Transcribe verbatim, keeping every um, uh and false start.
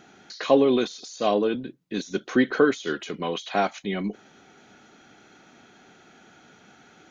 Colorless solid is the precursor to most hafnium